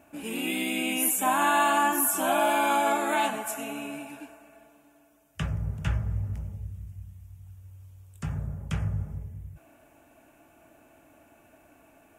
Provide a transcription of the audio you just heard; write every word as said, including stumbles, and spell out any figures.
Peace and serenity.